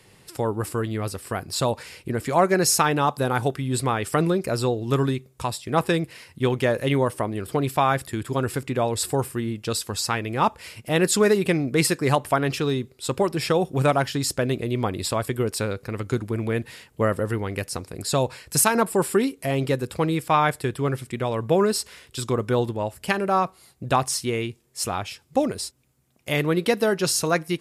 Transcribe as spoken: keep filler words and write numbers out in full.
for referring you as a friend. So, you know, if you are going to sign up, then I hope you use my friend link, as it'll literally cost you nothing. You'll get anywhere from, you know, twenty-five to two hundred fifty dollars for free just for signing up. And it's a way that you can basically help financially support the show without actually spending any money. So I figure it's a kind of a good win-win where everyone gets something. So to sign up for free and get the twenty-five to two hundred fifty dollars bonus, just go to build wealth canada dot c a slash bonus. And when you get there, just select the